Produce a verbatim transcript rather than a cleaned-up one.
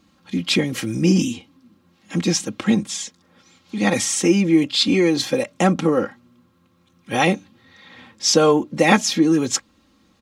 What are you cheering for me? I'm just the prince. You got to save your cheers for the emperor, right? So that's really what's